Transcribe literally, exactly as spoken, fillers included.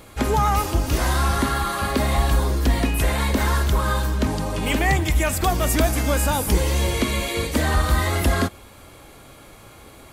Ni mengi kiasi kwamba siwezi kuhesabu.